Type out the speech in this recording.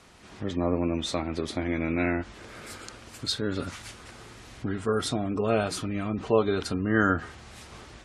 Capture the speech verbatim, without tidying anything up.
There's another one of them signs that was hanging in there. This here's a reverse on glass. When you unplug it, it's a mirror.